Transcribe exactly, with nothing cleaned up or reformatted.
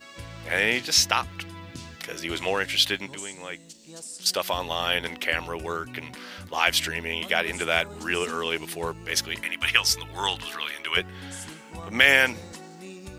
And he just stopped because he was more interested in doing like stuff online and camera work and live streaming. He got into that really early before basically anybody else in the world was really into it. But man,